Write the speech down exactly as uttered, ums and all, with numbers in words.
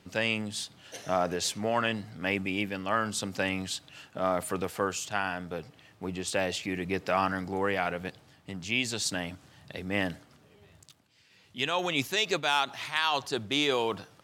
things uh, this morning, maybe even learn some things uh, for the first time, but we just ask you to get the honor and glory out of it. In Jesus' name, amen. You know, when you think about how to build